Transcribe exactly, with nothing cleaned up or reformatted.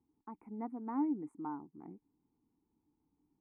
I can never marry Miss Mildmay."